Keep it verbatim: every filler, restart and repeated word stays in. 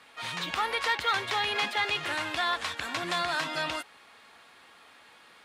Chikonde cha choncho ine chanikanga amuna wanga